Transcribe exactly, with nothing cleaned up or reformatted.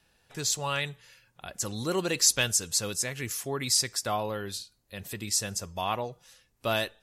This wine, uh, it's a little bit expensive, so it's actually forty-six dollars and fifty cents a bottle, but